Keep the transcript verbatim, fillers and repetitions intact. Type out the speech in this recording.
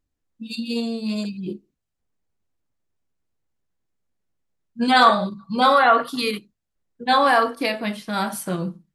E não, não é o que não é o que é continuação.